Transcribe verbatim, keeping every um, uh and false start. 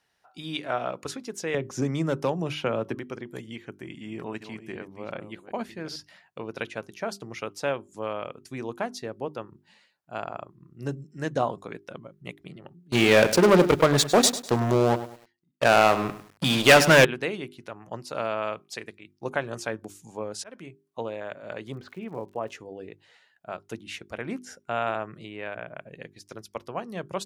І, по суті, це як заміна тому, що тобі потрібно їхати і летіти в їх офіс, витрачати час, тому що це в твоїй локації або там недалеко від тебе, як мінімум. І це доволі прикольний спосіб, тому... І я знаю людей, які там, он, цей такий локальний онсайт був в Сербії, але їм з Києва оплачували тоді ще переліт і якесь транспортування, просто